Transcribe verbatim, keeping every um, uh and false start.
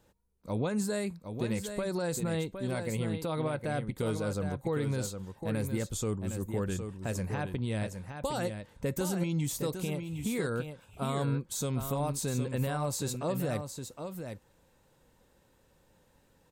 a Wednesday. A Wednesday. Didn't explain last Didn't night. Explain You're not going to hear me talk about that because as I'm recording this and as the episode was recorded, hasn't happened yet. But that doesn't mean you still can't hear um, some thoughts and analysis of that.